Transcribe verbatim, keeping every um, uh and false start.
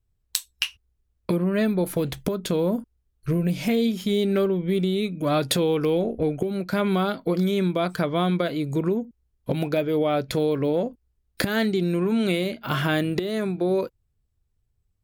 Orurembo Fort Portal ruri haihi n'orubiri rwa Tooro ogw'Omukama Onyimba Kabamba Iguru omugabe wa Tooro, kandi ni rumwe aha ndembo